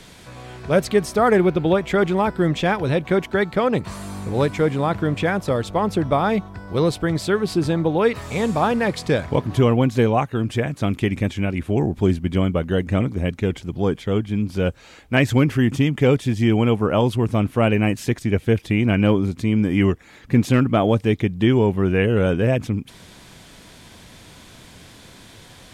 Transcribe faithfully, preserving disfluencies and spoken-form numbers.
Let's get started with the Beloit Trojan Locker Room Chat with head coach Greg Koenig. The Beloit Trojan Locker Room Chats are sponsored by Willow Springs Services in Beloit and by Nex-Tech. Welcome to our Wednesday Locker Room Chats on Katy Country ninety-four. We're pleased to be joined by Greg Koenig, the head coach of the Beloit Trojans. Uh, nice win for your team, Coach, as you went over Ellsworth on Friday night, sixty to fifteen. I know it was a team that you were concerned about what they could do over there. Uh, they had some